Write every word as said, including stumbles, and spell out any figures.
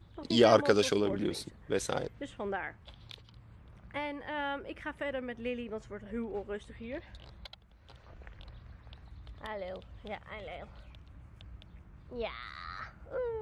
iyi Ja, man, arkadaş dat wordt hem olabiliyorsun niet. vesaire. Dus vandaar. En um, ik ga verder met Lily, want het wordt heel onrustig hier. Hallo. Ja, hallo. Ja.